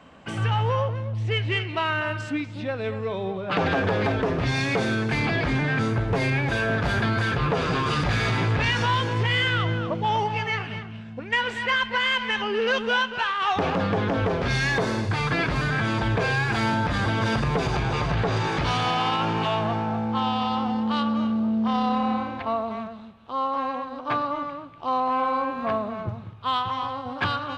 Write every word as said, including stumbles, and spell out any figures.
So sit in mine, sweet jelly roll. Look about. Ah, ah, ah, ah, ah, ah, ah, ah, ah, ah, ah.